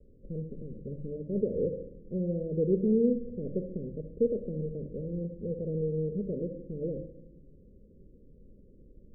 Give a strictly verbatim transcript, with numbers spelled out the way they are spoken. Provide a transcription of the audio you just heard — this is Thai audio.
ความสะอาดนะคะแล้วก็เดี๋ยวเอ่อเดี๋ยวดิฉันขอปรึกษากับผู้จัดการก่อนว่าในกรณีนี้ถ้าเกิดลูกค้าอยาก